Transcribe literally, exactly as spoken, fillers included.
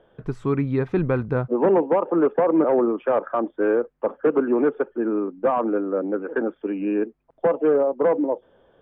السورية في البلدة. بظن الظرف اللي صار من أول شهر خمسة تخفيض اليونسف للدعم للنازحين السوريين، صار في أضراب من